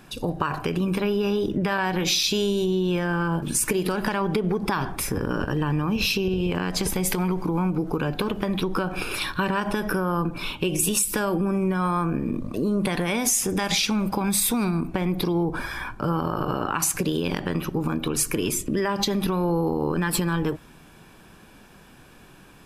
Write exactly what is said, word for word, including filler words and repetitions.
o parte dintre ei, dar și uh, scriitori care au debutat uh, la noi și acesta este un lucru îmbucurător pentru că arată că există un uh, interes, dar și un consum pentru uh, a scrie, pentru cuvântul scris. La Centrul Național de